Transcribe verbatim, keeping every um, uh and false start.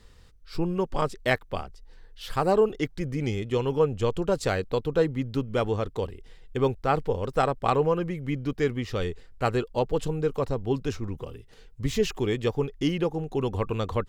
শূন্য পাঁচ এক পাঁচ। সাধারণ একটি দিনে জনগণ যতটা চায় ততটাই বিদ্যুৎ ব্যবহার করে এবং তারপর তারা পারমাণবিক বিদ্যুতের বিষয়ে তাদের অপছন্দের কথা বলতে শুরু করে, বিশেষ করে যখন এই রকম কোনও ঘটনা ঘটে